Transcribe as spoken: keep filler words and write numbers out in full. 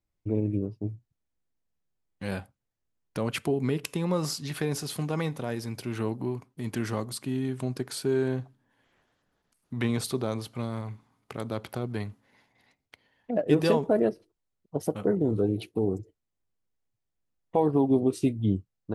Entendi, assim. É. Então, tipo, meio que tem umas diferenças fundamentais entre o jogo, entre os jogos que vão ter que ser bem estudadas pra para adaptar bem. É, eu sempre Ideal. faria essa Ah, pergunta, né? Tipo, qual jogo eu vou seguir?